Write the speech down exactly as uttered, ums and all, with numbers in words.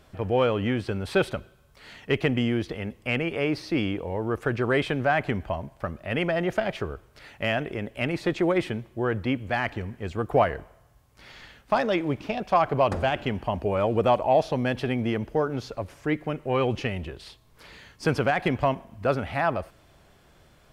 of oil used in the system. It can be used in any A C or refrigeration vacuum pump from any manufacturer and in any situation where a deep vacuum is required. Finally, we can't talk about vacuum pump oil without also mentioning the importance of frequent oil changes. Since a vacuum pump doesn't have a